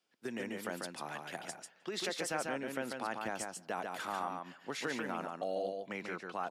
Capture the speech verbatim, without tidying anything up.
The No New Friends Podcast. Please check us out at no new friends podcast dot com. We're streaming on all major platforms.